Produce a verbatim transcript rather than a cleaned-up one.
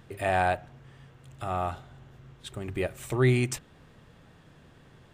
at uh, it's going to be at three.